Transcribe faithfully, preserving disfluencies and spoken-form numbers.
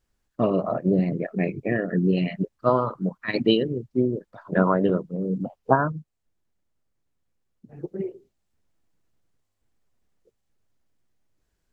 Ờ, ở nhà dạo này cái ở nhà được có một hai tiếng thôi chứ toàn ra ngoài đường mệt lắm.